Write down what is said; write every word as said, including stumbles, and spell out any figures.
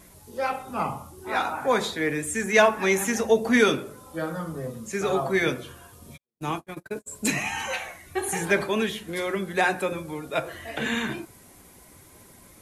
Yapma. Ya boş verin. Siz yapmayın. Siz okuyun. Canım benim. Siz okuyun. Ol. Ne yapıyorsun kız? Sizle konuşmuyorum. Bülent Hanım burada.